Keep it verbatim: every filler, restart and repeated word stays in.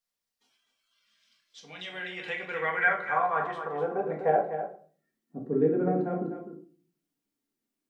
So when you're ready, you take a bit of rubber now, Cal. I just put a little bit in the cap. I'll put a little bit on top of it.